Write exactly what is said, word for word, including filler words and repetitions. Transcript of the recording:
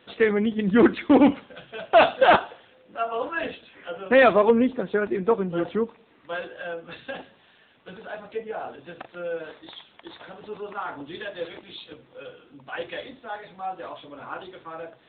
Stellen wir nicht in YouTube. Na, warum nicht? Also, naja, warum nicht? Dann stellen wir es eben doch in weil, YouTube. Weil, ähm, das ist einfach genial. Das ist, äh, ich, ich kann es so sagen. Und jeder, der wirklich äh, ein Biker ist, sage ich mal, der auch schon mal eine Harley gefahren hat,